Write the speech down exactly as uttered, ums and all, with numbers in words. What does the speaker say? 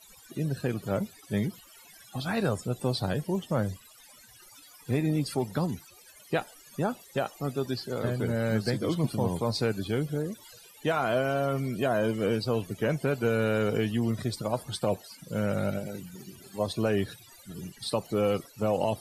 In de gele trui, denk ik. Was hij dat? Dat was hij, volgens mij. Reed hij niet voor Gan? Ja, ja, ja. Nou, dat is. Uh, en uh, ik denk ook nog van Français de Jeuve. Ja, um, ja, zoals bekend, hè, de uh, Ewan gisteren afgestapt, uh, was leeg, stapte wel af